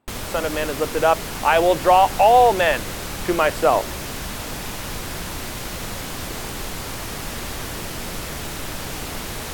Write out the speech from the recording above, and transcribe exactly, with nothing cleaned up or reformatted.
Son of Man is lifted up, I will draw all men to myself.